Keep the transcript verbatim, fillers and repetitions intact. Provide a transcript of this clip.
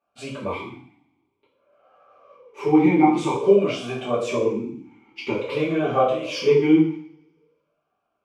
Sieg machen. Vorhin gab es auch komische Situationen. Statt Klingel hörte ich Schlingel.